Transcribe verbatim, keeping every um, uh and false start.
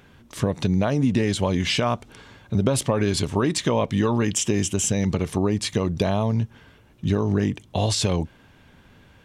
for up to ninety days while you shop. And the best part is if rates go up, your rate stays the same. But if rates go down, your rate also